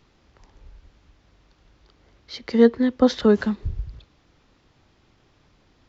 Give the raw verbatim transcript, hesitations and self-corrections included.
секретная постройка